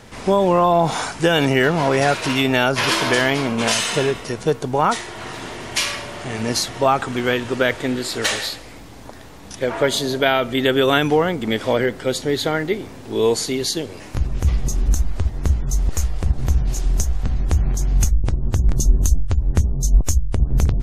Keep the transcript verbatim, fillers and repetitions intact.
Well, we're all done here. All we have to do now is get the bearing and uh, put it to fit the block. And this block will be ready to go back into service. If you have questions about V W line boring, give me a call here at Coast Base R and D. We'll see you soon.